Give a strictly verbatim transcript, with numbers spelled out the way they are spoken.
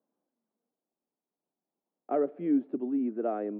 I refuse to believe that I am